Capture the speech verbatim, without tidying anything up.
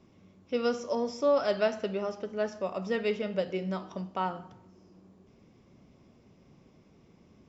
he was also advised to be hospitalised for observation but did not comply